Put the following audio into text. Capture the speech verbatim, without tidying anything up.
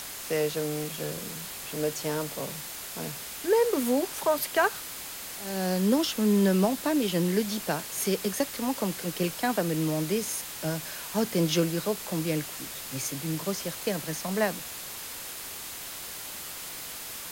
Je, je, je me tiens pas. Voilà. Même vous, Franska? euh, Non, je ne mens pas, mais je ne le dis pas. C'est exactement comme quand quelqu'un va me demander euh, « Oh, t'as une jolie robe, combien elle coûte ?» Mais c'est d'une grossièreté invraisemblable.